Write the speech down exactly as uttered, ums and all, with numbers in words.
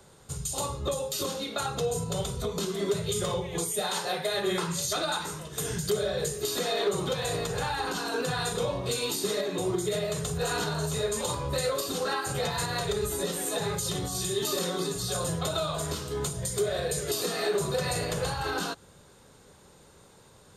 엉뚱뚱이 바보 몸통 부리 왜 이러고 살아가는지 가라! 되대로 되라 나도 이제 모르겠다 제 멋대로 돌아가는 세상 지칠 대로 지쳐 되대로 되라